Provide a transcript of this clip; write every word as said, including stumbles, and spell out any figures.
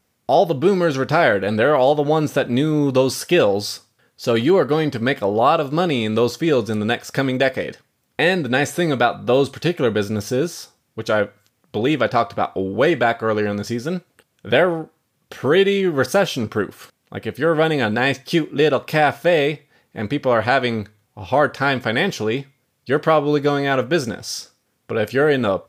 all the boomers retired, and they're all the ones that knew those skills. So you are going to make a lot of money in those fields in the next coming decade. And the nice thing about those particular businesses, which I believe I talked about way back earlier in the season, they're pretty recession-proof. Like if you're running a nice, cute little cafe and people are having a hard time financially, you're probably going out of business. But if you're in a